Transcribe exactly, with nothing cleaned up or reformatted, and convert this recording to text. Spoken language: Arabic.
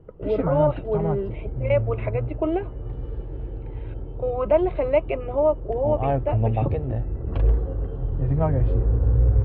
والروح والحساب والحاجات دي كلها. وده اللي خلاك ان هو وهو بيستقبل حكم.